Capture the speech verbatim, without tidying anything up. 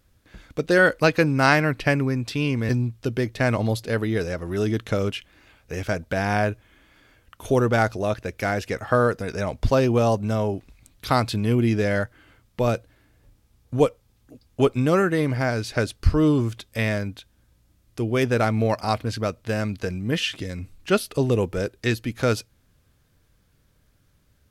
But they're like a nine or ten win team in the Big Ten almost every year. They have a really good coach. They've had bad quarterback luck that guys get hurt. They don't play well. No continuity there. But what what Notre Dame has has proved, and the way that I'm more optimistic about them than Michigan, just a little bit, is because